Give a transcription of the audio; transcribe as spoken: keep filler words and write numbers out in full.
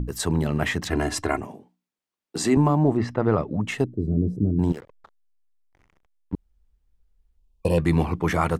co měl našetřené stranou. Zima mu vystavila účet za nesnadný rok, které by mohl požádat